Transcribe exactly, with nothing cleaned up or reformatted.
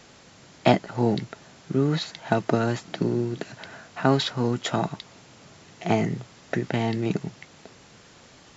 At home Ruth helps do the household chores and prepares meals